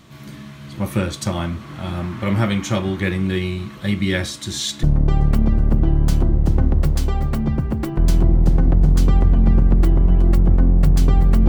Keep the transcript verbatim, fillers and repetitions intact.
It's my first time, um, but I'm having trouble getting the A B S to stick.